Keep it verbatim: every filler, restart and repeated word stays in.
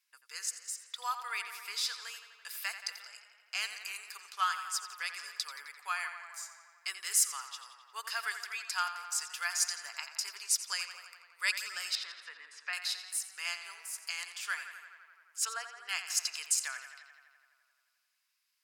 of business to operate efficiently, effectively, and in compliance with regulatory requirements. In this module, we'll cover three topics addressed in the Activities Playbook: regulations and inspections, manuals, and training. Select Next to get started.